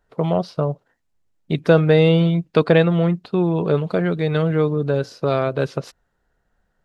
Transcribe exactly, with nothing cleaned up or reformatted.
promoção. E também tô querendo muito. Eu nunca joguei nenhum jogo dessa, dessa